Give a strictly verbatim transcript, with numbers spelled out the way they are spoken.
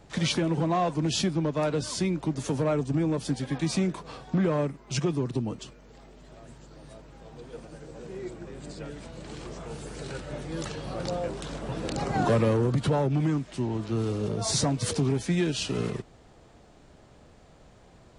Cristiano Ronaldo, nascido na Madeira, cinco de fevereiro de mil novecentos e oitenta e cinco, melhor jogador do mundo. Agora o habitual momento de sessão de fotografias.